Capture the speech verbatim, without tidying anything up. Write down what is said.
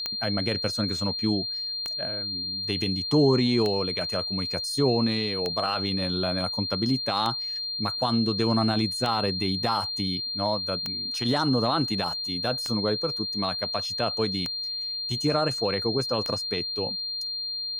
hai magari persone che sono più eh, dei venditori o legati alla comunicazione o bravi nel, nella contabilità, ma quando devono analizzare dei dati, no, da, ce li hanno davanti i dati, i dati sono uguali per tutti, ma la capacità poi di, di tirare fuori, ecco questo è l'altro aspetto.